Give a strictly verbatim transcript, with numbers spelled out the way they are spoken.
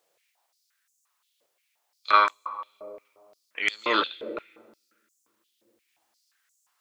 آه، جميلة.